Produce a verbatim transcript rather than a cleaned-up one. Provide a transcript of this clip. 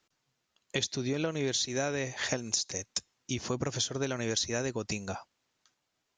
Estudió en la Universidad de Helmstedt y fue profesor de la Universidad de Gotinga.